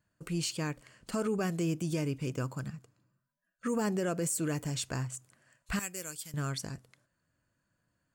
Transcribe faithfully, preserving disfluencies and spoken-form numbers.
پیش کرد تا روبنده دیگری پیدا کند. روبنده را به صورتش بست. پرده را کنار زد.